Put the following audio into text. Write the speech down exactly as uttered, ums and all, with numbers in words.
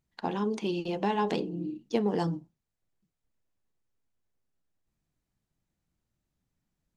Cầu lông thì bao lâu bạn chơi một lần?